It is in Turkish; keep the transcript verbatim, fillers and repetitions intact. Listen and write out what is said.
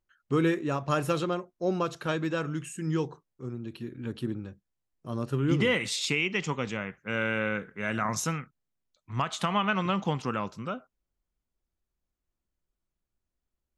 Böyle ya Paris Saint-Germain on maç kaybeder lüksün yok önündeki rakibinde. Anlatabiliyor muyum? Bir de şeyi de çok acayip. Ee, yani Lens'ın maç tamamen onların kontrolü altında.